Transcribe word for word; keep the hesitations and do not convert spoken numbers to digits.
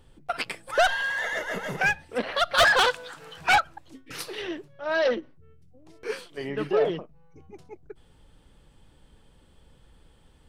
Ơi đừng đi